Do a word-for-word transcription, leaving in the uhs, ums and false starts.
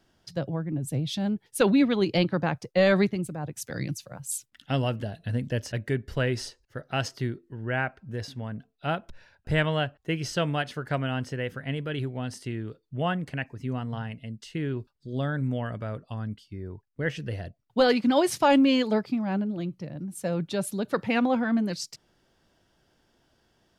to the organization. So we really anchor back to everything's about experience for us. I love that. I think that's a good place for us to wrap this one up. Pamela, thank you so much for coming on today. For anybody who wants to, one, connect with you online, and two, learn more about OnCue, where should they head? Well, you can always find me lurking around in LinkedIn. So just look for Pamela Herman. There's